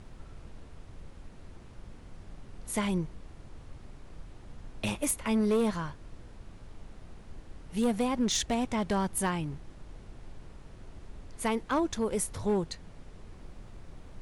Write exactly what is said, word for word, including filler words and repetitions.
Sein. Er ist ein Lehrer. Wir werden später dort sein. Sein Auto ist rot.